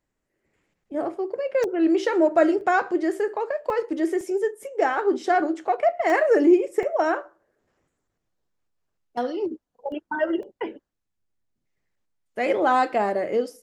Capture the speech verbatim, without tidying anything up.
E ela falou, como é que eu... ele me chamou para limpar? Podia ser qualquer coisa, podia ser cinza de cigarro, de charuto, de qualquer merda ali, sei lá. Ela limpou, eu limpei. Sei lá, cara. Eu,